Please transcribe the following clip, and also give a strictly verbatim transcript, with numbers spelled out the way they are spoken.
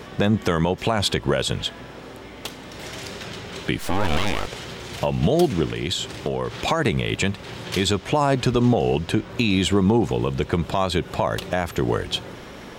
than thermoplastic resins. Before that, a mold release, or parting agent, is applied to the mold to ease removal of the composite part afterwards.